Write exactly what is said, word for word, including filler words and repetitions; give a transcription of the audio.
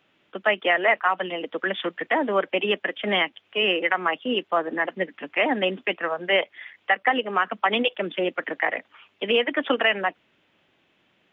துப்பாக்கியால காவல் நிலையத்துக்குள்ள சுட்டுட்டு அது ஒரு பெரிய பிரச்சனைக்கு இடமாகி இப்போ அது நடந்துகிட்டு இருக்கு. அந்த இன்ஸ்பெக்டர் வந்து தற்காலிகமாக பணி நீக்கம் செய்யப்பட்டிருக்காரு. இது எதுக்கு சொல்றேன்னா,